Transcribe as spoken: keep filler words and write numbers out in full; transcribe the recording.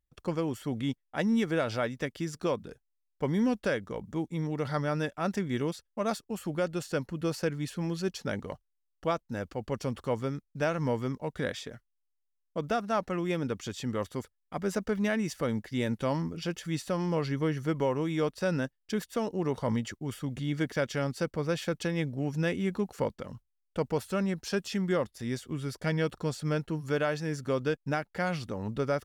dodatkowe usługi ani nie wyrażali takiej zgody. Pomimo tego był im uruchamiany antywirus oraz usługa dostępu do serwisu muzycznego, płatne po początkowym, darmowym okresie. Od dawna apelujemy do przedsiębiorców, aby zapewniali swoim klientom rzeczywistą możliwość wyboru i oceny, czy chcą uruchomić usługi wykraczające poza świadczenie główne i jego kwotę. To po stronie przedsiębiorcy jest uzyskanie od konsumentów wyraźnej zgody na każdą dodatkową